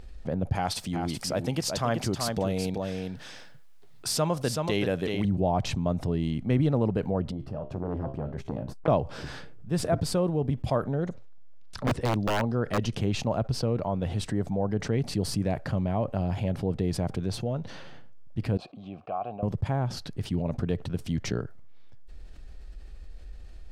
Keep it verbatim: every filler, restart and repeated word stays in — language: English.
in the past few past weeks. Few I think it's time, think it's to, time explain to explain some of the some data of the that data. we watch monthly, maybe in a little bit more detail to really help you understand. So this episode will be partnered with a longer educational episode on the history of mortgage rates. You'll see that come out a handful of days after this one, because you've got to know the past if you want to predict the future.